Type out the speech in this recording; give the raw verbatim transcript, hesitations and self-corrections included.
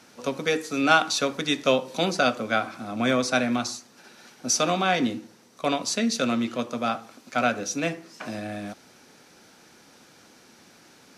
特別な食事とコンサートが催されます。その前にこの聖書の御言葉からですね、えー